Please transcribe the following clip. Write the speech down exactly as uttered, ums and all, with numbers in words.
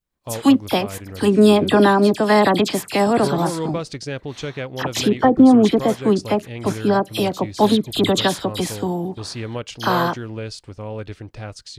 svůj text klidně do námětové rady Českého rozhlasu a případně můžete svůj text posílat i jako povídky do časopisů a